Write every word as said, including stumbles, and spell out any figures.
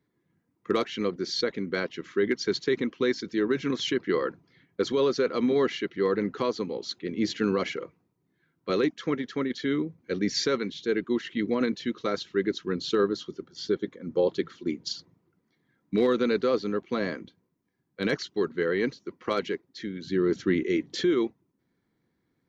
Production of this second batch of frigates has taken place at the original shipyard, as well as at Amur shipyard in Komsomolsk in eastern Russia. By late twenty twenty-two, at least seven Sterigushki one and two class frigates were in service with the Pacific and Baltic fleets. More than a dozen are planned. An export variant, the Project two zero three eight two,